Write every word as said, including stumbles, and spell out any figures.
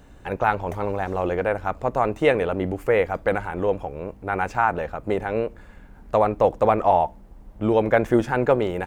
อันกลางของทางโรงแรมเราเลยก็ได้นะครับเพราะตอนเที่ยงเนี่ยเรามีบุฟเฟ่ครับเป็นอาหารรวมของนานาชาติเลยครับมีทั้งตะวันตกตะวันออกรวมกันฟิวชั่นก็มีนะ